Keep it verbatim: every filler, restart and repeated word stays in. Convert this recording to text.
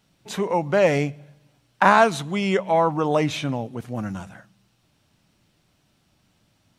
to obey as we are relational with one another.